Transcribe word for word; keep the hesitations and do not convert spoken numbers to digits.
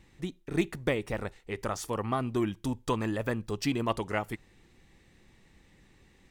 di Rick Baker e trasformando il tutto nell'evento cinematografico